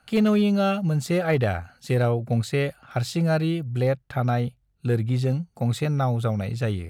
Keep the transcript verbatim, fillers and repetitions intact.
केन'यिंआ मोनसे आयदा जेराव गंसे हारसिङारि ब्लेड थानाय लोरगिजों गंसे नाव जावनाय जायो।